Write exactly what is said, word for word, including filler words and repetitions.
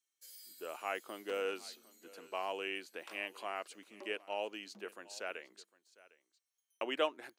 the high kungas, the timbales, the hand claps. We can get all these different settings. We don't